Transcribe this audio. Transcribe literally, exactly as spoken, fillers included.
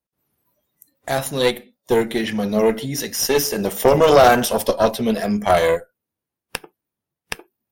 Ethnic Turkish minorities exist in the former lands of the Ottoman Empire.